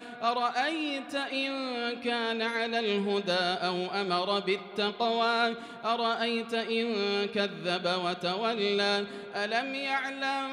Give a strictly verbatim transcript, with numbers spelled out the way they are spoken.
أرأيت إن كان على الهدى أو أمر بالتقوى أرأيت إن كذب وتولى ألم يعلم